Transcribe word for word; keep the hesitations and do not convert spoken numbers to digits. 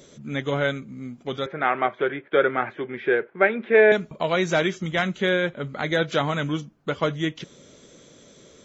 نگاه قدرت نرم افزاری داره محسوب میشه. و اینکه آقای ظریف میگن که اگر جهان امروز بخواد یک